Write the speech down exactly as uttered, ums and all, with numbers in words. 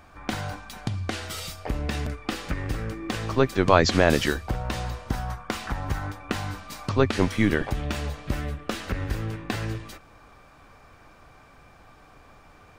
Click Device Manager. Click Computer.